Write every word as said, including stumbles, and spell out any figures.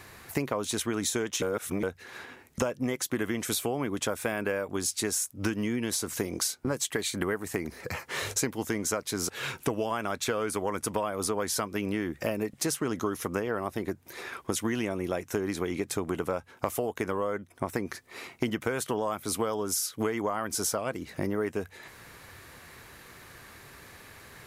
I think I was just really searching for that next bit of interest for me, which I found out was just the newness of things. And that stretched into everything. Simple things such as the wine I chose or wanted to buy, it was always something new. And it just really grew from there. And I think it was really only late thirties where you get to a bit of a, a fork in the road, I think, in your personal life as well as where you are in society. And you're either